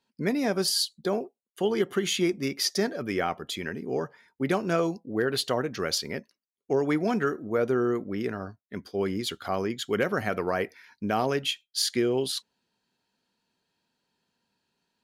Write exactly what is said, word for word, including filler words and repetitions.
Many of us don't fully appreciate the extent of the opportunity, or we don't know where to start addressing it, or we wonder whether we and our employees or colleagues would ever have the right knowledge, skills,